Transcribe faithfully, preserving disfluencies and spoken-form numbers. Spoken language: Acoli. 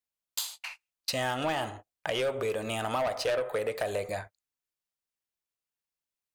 Ceng angwen aye obedo nino ma wacito kwede ka lega.